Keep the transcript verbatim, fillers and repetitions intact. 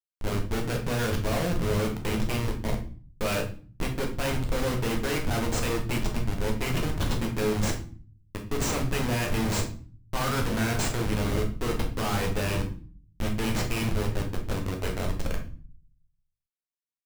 was good that player as well, or eighteen. But if you're playing Solo Daybreak, I would say eighteen location, because it's something that is harder to master, you know, with pride than